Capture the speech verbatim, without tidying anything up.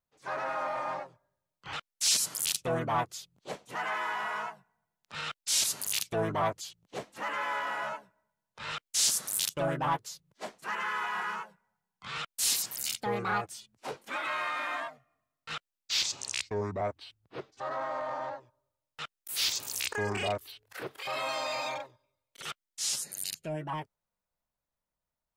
Ta-da! Storybots. Ta-da! Storybots. Ta-da! Storybots. Ta-da! Storybots. Ta-da! Storybots. Ta-da! Storybots. Ta-da! Storybot.